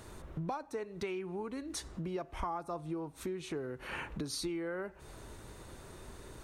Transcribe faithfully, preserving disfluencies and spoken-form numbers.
but then they wouldn't be a part of your future this year.